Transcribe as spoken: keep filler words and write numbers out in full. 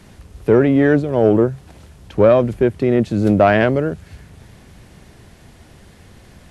thirty years and older, twelve to fifteen inches in diameter.